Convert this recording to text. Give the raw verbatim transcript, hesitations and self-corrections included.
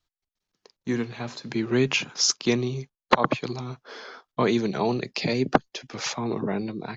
You don't have to be rich, skinny, popular, or even own a cape to perform a random act.